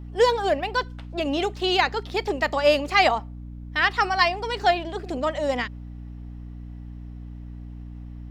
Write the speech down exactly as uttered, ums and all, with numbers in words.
เรื่องอื่นแม่งก็อย่างนี้ทุกทีอ่ะก็คิดถึงแต่ตัวเองไม่ใช่เหรอฮะทำอะไรมันก็ไม่เคยนึกถึงคนอื่นอ่ะ